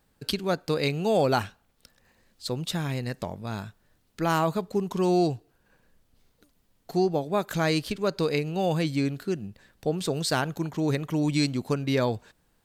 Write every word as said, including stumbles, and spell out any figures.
คิดว่าตัวเองโง่ล่ะสมชายนะตอบว่าเปล่าครับคุณครูครูบอกว่าใครคิดว่าตัวเองโง่ให้ยืนขึ้นผมสงสารคุณครูเห็นครูยืนอยู่คนเดียว